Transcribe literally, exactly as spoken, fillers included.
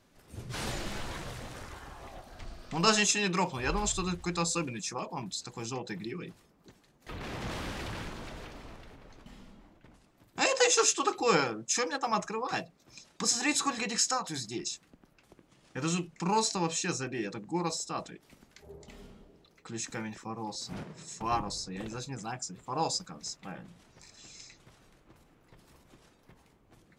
Он даже ничего не дропнул. Я думал, что это какой-то особенный чувак, он с такой желтой гривой. А это еще что такое? Что мне там открывать? Посмотрите, сколько этих статуй здесь. Это же просто вообще забей. Это город статуй. Ключ камень Фароса. Фароса. Я даже не знаю, кстати. Фароса, кажется, правильно.